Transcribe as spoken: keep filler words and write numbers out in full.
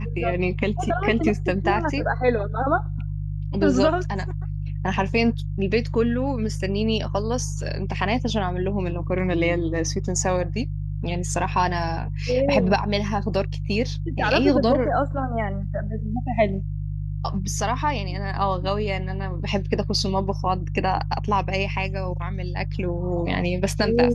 يعني كلتي كلتي واستمتعتي تبقى حلوه، فاهمه؟ بالظبط. انا انا حرفيا البيت كله مستنيني اخلص امتحانات عشان اعمل لهم المكرونه اللي هي السويت اند ساور دي. يعني الصراحه انا بحب بقى اعملها خضار كتير، يعني اي خضار اصلا، يعني بتبقى حلو بصراحه. يعني انا اه غاويه ان انا بحب كده اخش المطبخ واقعد كده اطلع باي حاجه واعمل اكل، ويعني بستمتع